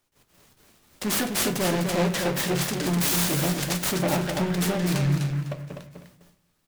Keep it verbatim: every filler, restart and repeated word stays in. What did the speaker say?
Die Subsidiarität verpflichtet uns, die Rechte zu beachten und zu leben.